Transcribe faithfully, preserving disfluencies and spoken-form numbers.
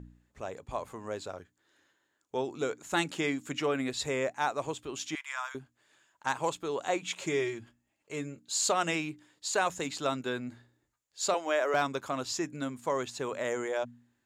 play, apart from Rezo. Well, look, thank you for joining us here at the Hospital Studio, at Hospital H Q in sunny southeast London, somewhere around the kind of Sydenham, Forest Hill area.